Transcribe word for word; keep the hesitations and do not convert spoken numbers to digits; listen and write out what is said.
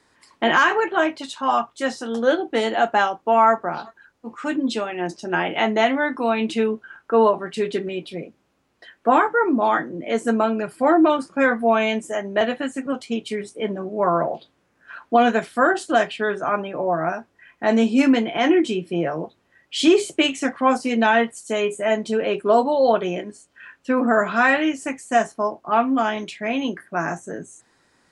And I would like to talk just a little bit about Barbara, who couldn't join us tonight, and then we're going to go over to Dimitri. Barbara Martin is among the foremost clairvoyants and metaphysical teachers in the world. One of the first lecturers on the aura and the human energy field, she speaks across the United States and to a global audience through her highly successful online training classes.